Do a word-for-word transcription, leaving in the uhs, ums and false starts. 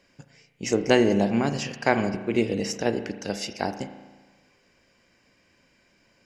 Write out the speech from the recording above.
I soldati dell'armata cercarono di pulire le strade più trafficate